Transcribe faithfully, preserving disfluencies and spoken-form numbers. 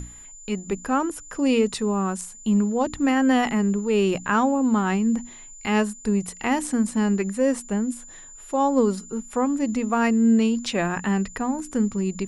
it becomes clear to us in what manner and way our mind, as to its essence and existence, follows from the divine nature and constantly